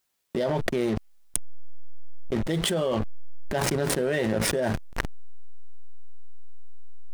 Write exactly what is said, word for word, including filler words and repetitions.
digamos que el techo casi no se ve, o sea,